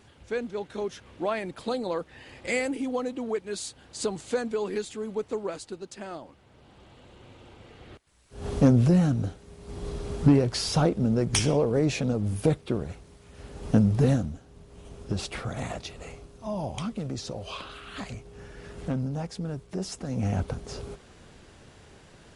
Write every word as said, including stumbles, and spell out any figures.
Fenville coach Ryan Klingler, and he wanted to witness some Fenville history with the rest of the town. And then the excitement, the exhilaration of victory, and then this tragedy. Oh, how can it be so high? And the next minute, this thing happens.